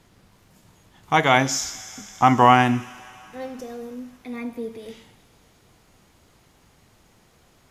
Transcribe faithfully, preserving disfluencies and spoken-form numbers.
Hi guys, I'm Brian. I'm Dylan. And I'm Phoebe.